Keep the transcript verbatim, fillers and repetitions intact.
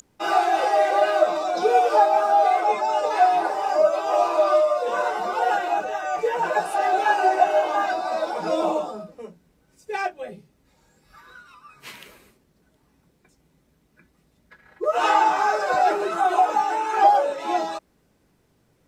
It's that way.